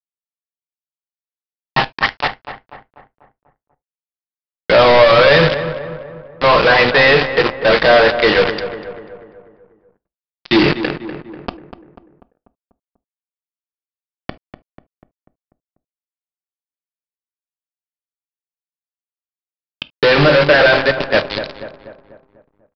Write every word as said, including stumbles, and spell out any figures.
Pero, a ver... No, la gente es eructar cada vez que llora. Sí. Es una nota grande.